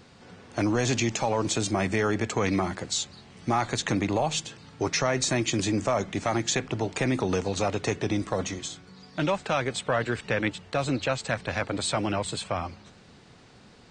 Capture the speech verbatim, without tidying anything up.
and residue tolerances may vary between markets. Markets can be lost or trade sanctions invoked if unacceptable chemical levels are detected in produce. And off-target spray drift damage doesn't just have to happen to someone else's farm.